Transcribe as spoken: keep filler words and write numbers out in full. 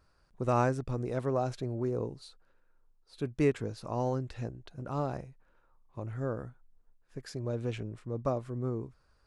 With eyes upon the everlasting wheels stood Beatrice, all intent, and I, on her, fixing my vision from above remove.